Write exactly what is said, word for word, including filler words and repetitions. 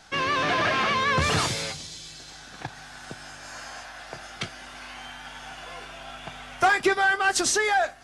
Thank you very much. I'll see you.